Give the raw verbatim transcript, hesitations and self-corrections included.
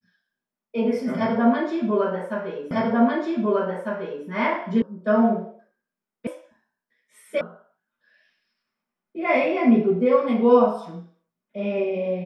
Eles fizeram da mandíbula dessa vez, fizeram da mandíbula dessa vez, né? De, então, e aí, amigo, deu um negócio, é,